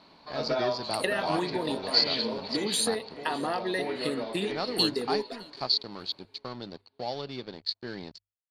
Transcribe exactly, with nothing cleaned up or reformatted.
as it is about Era muy bonita, dulce, amable, gentil y devota. In other words, I think customers determine the quality of an experience